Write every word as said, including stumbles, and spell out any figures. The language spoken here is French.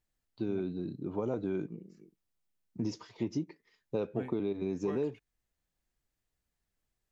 de, de- de- voilà, de, d'esprit critique euh, pour que Oui, les, les ouais, élèves